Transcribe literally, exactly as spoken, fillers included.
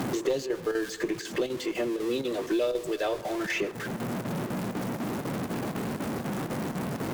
His desert birds could explain to him the meaning of love without ownership.